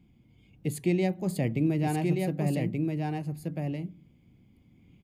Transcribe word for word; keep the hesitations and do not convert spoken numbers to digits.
इसके लिए आपको सेटिंग में जाना है। सबसे पहले सेटिंग में जाना है सबसे पहले